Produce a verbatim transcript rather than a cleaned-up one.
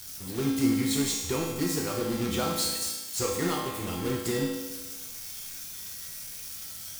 LinkedIn users don't visit other leading job sites. So if you're not looking on LinkedIn,